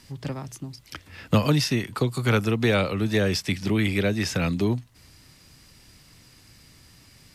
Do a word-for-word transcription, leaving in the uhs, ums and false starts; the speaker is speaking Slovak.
trvácnosť. No oni si koľkokrát robia ľudia aj z tých druhých radí srandu.